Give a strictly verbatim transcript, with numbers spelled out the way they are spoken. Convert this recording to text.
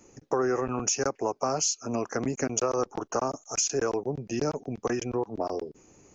però irrenunciable pas en el camí que ens ha de portar a ser algun dia un país normal.